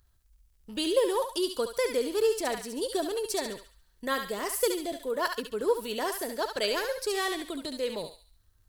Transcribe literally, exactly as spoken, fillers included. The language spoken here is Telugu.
బిల్లులో ఈ కొత్త డెలివరీ ఛార్జీని గమనించాను. నా గ్యాస్ సిలిండర్ కూడా ఇప్పుడు విలాసంగా ప్రయాణం చేయాలనుకుంటుందేమో!